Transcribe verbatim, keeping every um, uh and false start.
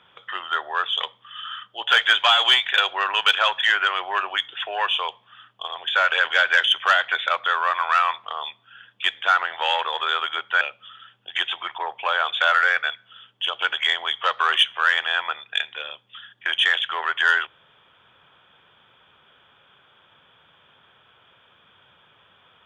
to prove their worth. So we'll take this bye week. Uh, we're a little bit healthier than we were the week before, so uh, I'm excited to have guys extra practice out there running around, um, getting timing involved, all the other good things. Get some good core play on Saturday, and then jump into game week preparation for A and M and, and uh, get a chance to go over to Jerry's.